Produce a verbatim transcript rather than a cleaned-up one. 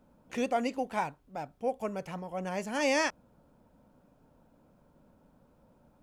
คือตอนนี้กูขาดแบบพวกคนมาทำออร์แกไนซ์ให้ฮะ